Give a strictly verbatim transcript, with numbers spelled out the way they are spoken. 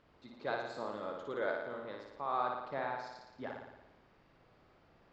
You can catch us on uh, Twitter at Thrown Hands Podcast. Yeah.